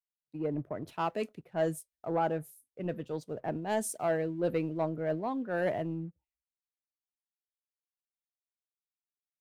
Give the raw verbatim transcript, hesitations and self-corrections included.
be an important topic because a lot of individuals with M S are living longer and longer, and